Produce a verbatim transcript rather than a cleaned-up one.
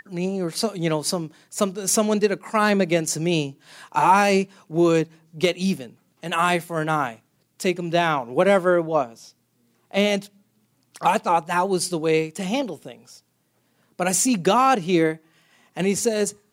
me, or so, you know, some some someone did a crime against me, I would get even, an eye for an eye, take them down, whatever it was. And I thought that was the way to handle things. But I see God here, and he says,